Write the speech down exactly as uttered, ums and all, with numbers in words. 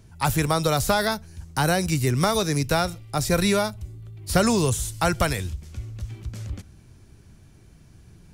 Afirmando la saga, Arangui y el mago de mitad hacia arriba. Saludos al panel.